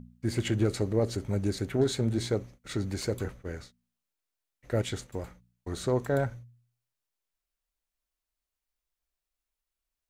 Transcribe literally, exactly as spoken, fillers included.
тысяча девятьсот двадцать на десять восемьдесят, шестьдесят эф пи эс. Качество высокое.